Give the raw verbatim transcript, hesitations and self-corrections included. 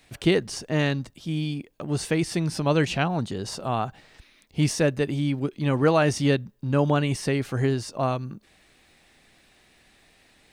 kids, and he was facing some other challenges. Uh, he said that he, you know, realized he had no money saved for his um,